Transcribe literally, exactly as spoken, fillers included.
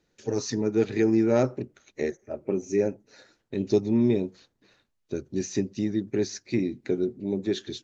próxima da realidade, porque é, está presente em todo momento. Portanto, nesse sentido, e parece que cada uma vez que as